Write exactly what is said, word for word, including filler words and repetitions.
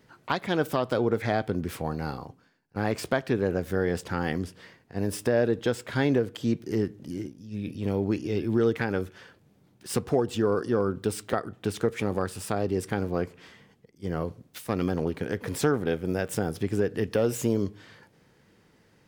I kind of thought that would have happened before now, and I expected it at various times, and instead it just kind of keep it, you, you know, we, it really kind of supports your your descri- description of our society as kind of like, you know, fundamentally conservative in that sense, because it, it does seem